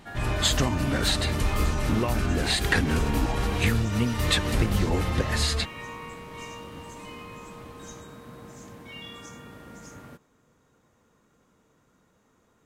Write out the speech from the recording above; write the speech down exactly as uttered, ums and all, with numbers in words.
Strongest, longest canoe. You need to be your best.